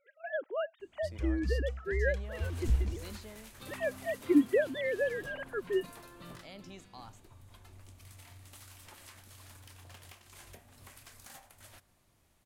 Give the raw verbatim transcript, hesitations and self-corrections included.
Continue in position. And he's awesome.